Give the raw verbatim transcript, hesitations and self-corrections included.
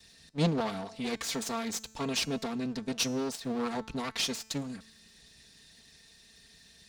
Meanwhile, he exercised punishment on individuals who were obnoxious to him.